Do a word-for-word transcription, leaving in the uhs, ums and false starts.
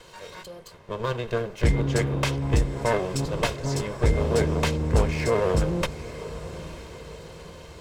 My money don't trickle trickle, it folds. I like to see you wiggle wiggle, for sure.